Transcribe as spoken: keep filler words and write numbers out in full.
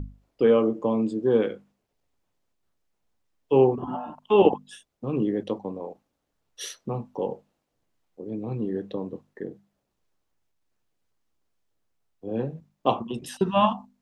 とやる感じで、と、と、何入れたかな。なんか、これ何入れたんだっけ。えあ、三つ葉